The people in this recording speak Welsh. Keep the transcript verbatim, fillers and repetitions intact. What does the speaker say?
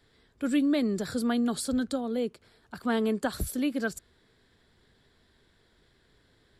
Rydw i'n mynd achos mae'n noson Nadolig ac mae angen dathlu gyda'r